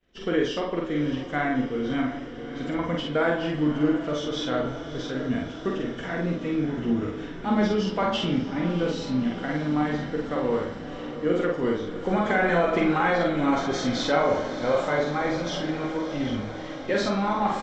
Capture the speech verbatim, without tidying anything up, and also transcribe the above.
escolher só proteína de carne, por exemplo, você tem uma quantidade de gordura que está associada a esse alimento. Por quê? Carne tem gordura. Ah, mas eu uso patinho. Ainda assim, a carne é mais hipercalórica. E outra coisa, como a carne ela tem mais aminoácido essencial, ela faz mais insulinotropismo. E essa não é uma